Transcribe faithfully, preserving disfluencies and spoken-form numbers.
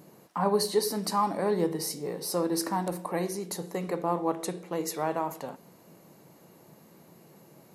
I was just in town earlier this year, so it is kind of crazy to think about what took place right after.